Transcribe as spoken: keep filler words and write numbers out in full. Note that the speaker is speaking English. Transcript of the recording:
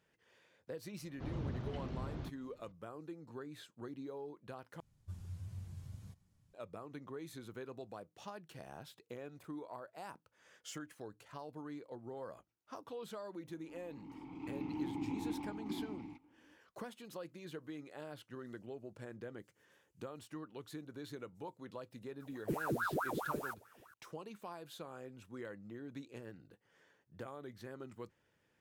That's easy to do when you go online to abounding grace radio dot com. Abounding Grace is available by podcast and through our app. Search for Calvary Aurora. How close are we to the end? And is Jesus coming soon? Questions like these are being asked during the global pandemic. Don Stewart looks into this in a book we'd like to get into your hands. It's titled twenty-five Signs We Are Near the End. Don examines what